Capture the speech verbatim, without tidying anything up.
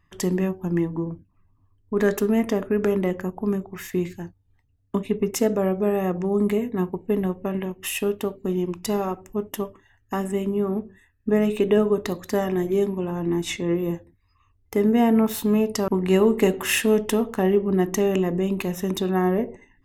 kutembea kwa miguu. Utatumia takriban dakika kumi kufika. Ukipitia barabara ya Bunge na kupenda upande wa kushoto kwenye mtaa wa Poto Avenue, mbele kidogo utakutana na jengo la wanasheria. Tembea nusu mita ugeuke kushoto karibu na tawi la benki ya Centenary.